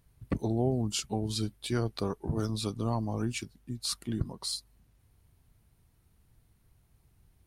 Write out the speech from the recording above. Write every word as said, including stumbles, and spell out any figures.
Launch of the theatre when the drama reached its climax.